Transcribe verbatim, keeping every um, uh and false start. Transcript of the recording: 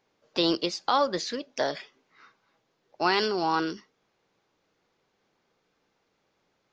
Things is all the sweeter when one